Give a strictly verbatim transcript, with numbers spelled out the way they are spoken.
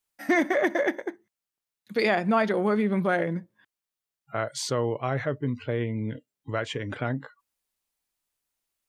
But yeah, Nigel, what have you been playing? Uh, so I have been playing Ratchet and Clank.